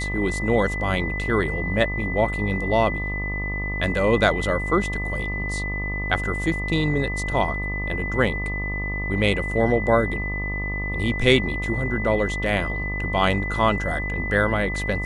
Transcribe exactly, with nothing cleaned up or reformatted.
who was north buying material, met me walking in the lobby. And though that was our first acquaintance, after fifteen minutes talk and a drink, we made a formal bargain, and he paid me two hundred dollars down to bind the contract and bear my expenses